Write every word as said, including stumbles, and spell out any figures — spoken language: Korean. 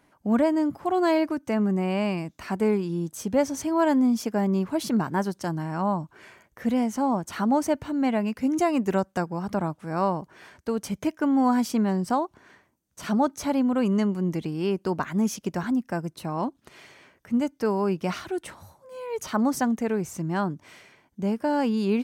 올해는 코로나십구 때문에 다들 이 집에서 생활하는 시간이 훨씬 많아졌잖아요. 그래서 잠옷의 판매량이 굉장히 늘었다고 하더라고요. 또 재택근무 하시면서 잠옷 차림으로 있는 분들이 또 많으시기도 하니까, 그쵸? 근데 또 이게 하루 종일 잠옷 상태로 있으면 내가 이 일